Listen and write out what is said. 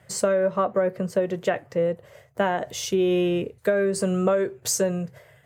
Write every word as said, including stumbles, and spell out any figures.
so heartbroken, so dejected, that she goes and mopes and